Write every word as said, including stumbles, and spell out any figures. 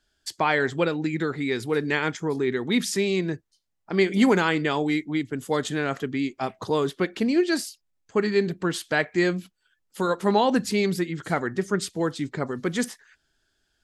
inspires, what a leader he is, what a natural leader. We've seen, I mean, you and I know we, we've been fortunate enough to be up close, but can you just put it into perspective for from all the teams that you've covered, different sports you've covered, but just